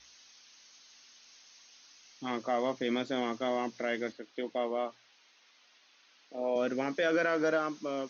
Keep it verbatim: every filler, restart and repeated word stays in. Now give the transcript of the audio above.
हाँ, कावा फेमस है वहाँ का, वहाँ आप ट्राई कर सकते हो कावा। और वहाँ पे अगर अगर आप